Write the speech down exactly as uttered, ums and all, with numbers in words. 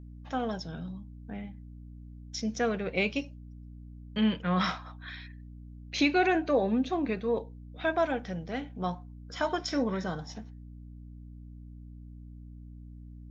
달라져요. 예. 진짜 그리고 애기 음 어 비글은 또 엄청 걔도 활발할 텐데 막 사고 치고 그러지 않았어요?